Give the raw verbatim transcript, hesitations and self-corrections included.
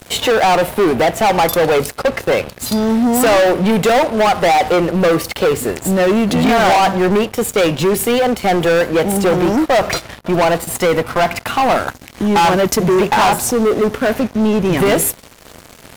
moisture out of food. That's how microwaves cook things. Mm-hmm. So you don't want that in most cases. No, you do you not. You want your meat to stay juicy and tender, yet mm-hmm. still be cooked. You want it to stay the correct color. You um, want it to be absolutely perfect medium. This